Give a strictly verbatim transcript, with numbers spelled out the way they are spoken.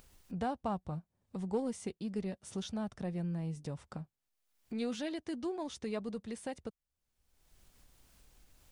«Да, папа», — в голосе Игоря слышна откровенная издевка. «Неужели ты думал, что я буду плясать под...»